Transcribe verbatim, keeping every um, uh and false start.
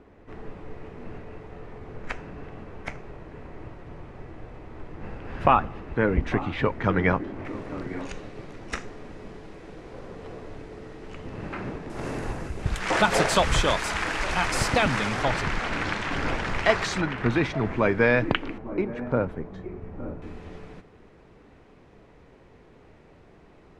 Five. Very tricky shot coming up. That's a top shot. Outstanding potting. Excellent positional play there. Inch perfect.